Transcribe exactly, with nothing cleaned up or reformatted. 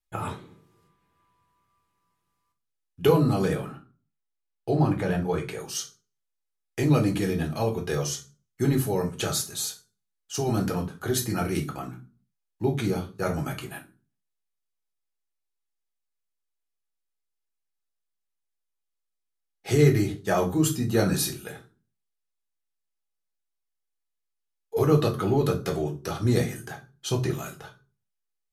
Ja. Donna Leon. Oman käden oikeus. Englanninkielinen alkuteos Uniform Justice. Suomentanut Kristiina Riikman. Lukija Jarmo Mäkinen. Heedi ja Augusti Janesille. Odotatko luotettavuutta miehiltä, sotilailta?